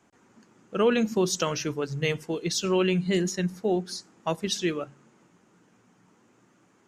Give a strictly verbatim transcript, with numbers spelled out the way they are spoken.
Rolling Forks Township was named for eastern rolling hills and forks of its river.